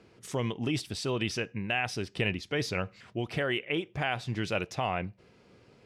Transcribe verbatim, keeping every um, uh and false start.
from leased facilities at NASA's Kennedy Space Center will carry eight passengers at a time.